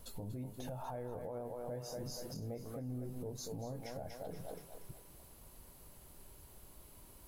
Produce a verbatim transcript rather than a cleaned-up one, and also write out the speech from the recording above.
will lead to higher oil prices and make renewables more attractive.